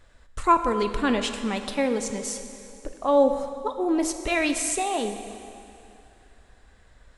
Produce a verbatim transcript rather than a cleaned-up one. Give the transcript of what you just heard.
properly punished for my carelessness. But oh, what will Miss Barry say?